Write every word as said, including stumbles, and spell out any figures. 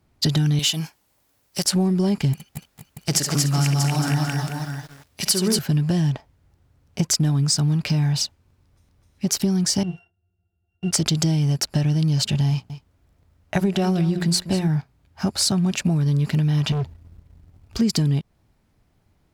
It's a donation. It's a warm blanket. It's a clean bottle of water. It's a roof and a bed. It's knowing someone cares. It's feeling safe. It's a today that's better than yesterday. Every dollar you can spare helps so much more than you can imagine. Please donate.